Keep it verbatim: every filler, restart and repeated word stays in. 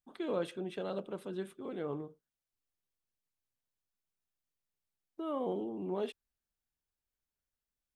Porque eu acho que eu não tinha nada pra fazer, eu fiquei olhando. Não, não acho.